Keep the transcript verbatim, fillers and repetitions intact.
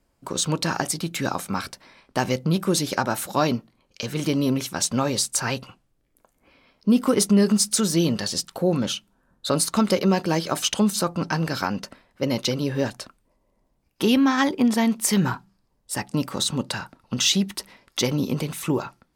Nikos Mutter, als sie die Tür aufmacht. Da wird Nico sich aber freuen. Er will dir nämlich was Neues zeigen. Nico ist nirgends zu sehen, das ist komisch. Sonst kommt er immer gleich auf Strumpfsocken angerannt, wenn er Jenny hört. »Geh mal in sein Zimmer«, sagt Nikos Mutter und schiebt Jenny in den Flur.